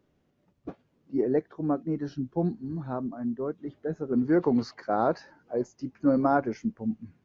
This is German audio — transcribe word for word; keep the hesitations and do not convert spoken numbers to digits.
Die elektromagnetischen Pumpen haben einen deutlich besseren Wirkungsgrad als die pneumatischen Pumpen.